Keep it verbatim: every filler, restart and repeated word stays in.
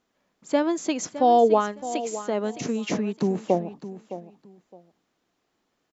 seven six four one six seven three three two four